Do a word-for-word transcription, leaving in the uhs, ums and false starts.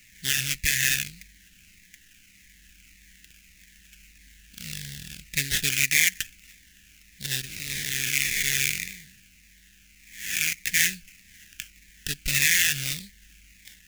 यहाँ पे है कंसोलिडेट और तो पहले यहाँ